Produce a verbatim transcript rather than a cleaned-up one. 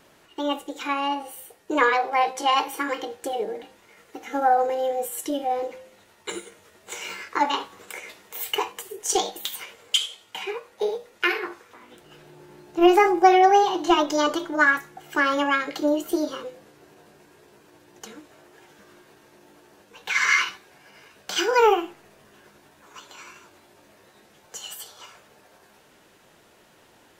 I think it's because, you know, I legit sound like a dude. Like, hello, my name is Steven. Okay, let's cut to the chase. Cut it out. There's a literally a gigantic wasp flying around. Can you see him? Don't. Oh my god. Killer. Oh my god. Do you see him?